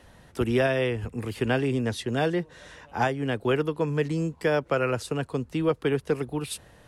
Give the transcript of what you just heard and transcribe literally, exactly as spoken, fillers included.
Autoridades regionales y nacionales, hay un acuerdo con Melinca para las zonas contiguas, pero este recurso